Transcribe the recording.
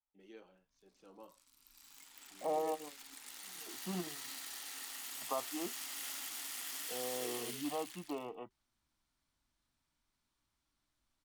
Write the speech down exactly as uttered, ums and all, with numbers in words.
Meilleur, hein, sincèrement. Euh, sur le papier, euh, United est, est